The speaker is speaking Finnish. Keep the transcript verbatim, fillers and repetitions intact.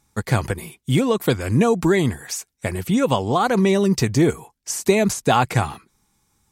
company, you look for the no-brainers. And if you have a lot of mailing to do, Stamps dot com